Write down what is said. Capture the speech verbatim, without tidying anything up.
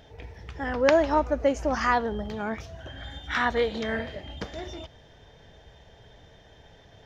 And I really hope that they still have him here. Have it here.